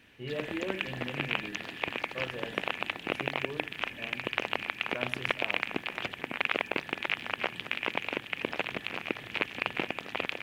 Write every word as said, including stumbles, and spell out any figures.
He appeared in many movies, such as Teen Wolf and Frances Ark.